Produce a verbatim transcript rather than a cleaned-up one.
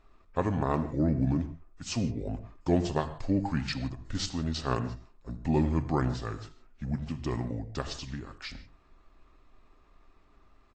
Had a man or a woman, it's all one, gone to that poor creature with a pistol in his hand and blown her brains out, he wouldn't have done a more dastardly action.